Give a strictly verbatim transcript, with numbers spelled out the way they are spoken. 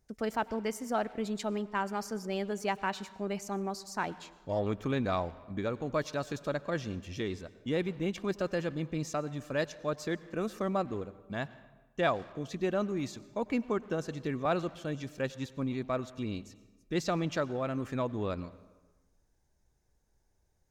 Isso foi fator decisório para a gente aumentar as nossas vendas e a taxa de conversão no nosso site. Uau, muito legal. Obrigado por compartilhar a sua história com a gente, Geisa. E é evidente que uma estratégia bem pensada de frete pode ser transformadora, né? Theo, considerando isso, qual que é a importância de ter várias opções de frete disponíveis para os clientes, especialmente agora no final do ano?